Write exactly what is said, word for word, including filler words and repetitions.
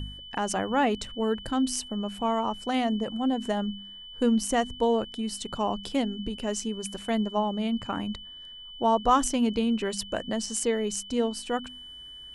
As I write, word comes from a far-off land that one of them, whom Seth Bullock used to call Kim because he was the friend of all mankind, while bossing a dangerous but necessary steel structure,